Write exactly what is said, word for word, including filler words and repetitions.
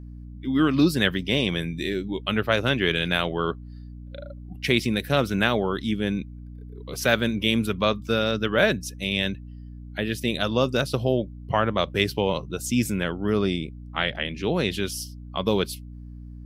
we were losing every game and it, under five hundred, and now we're uh, chasing the Cubs, and now we're even seven games above the the Reds. And I just think I love that's the whole part about baseball, the season that really I, I enjoy. Is just, although it's